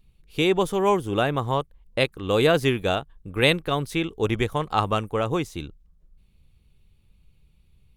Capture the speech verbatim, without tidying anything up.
সেই বছৰৰ জুলাই মাহত এক লয়া জিৰগা গ্ৰেণ্ড কাউন্সিল অধিৱেশন আহ্বান কৰা হৈছিল।